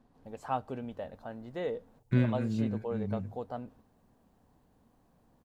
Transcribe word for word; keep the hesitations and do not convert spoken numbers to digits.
なんかサークルみたいな感じで、うんうんうんうん、貧しいところで学校た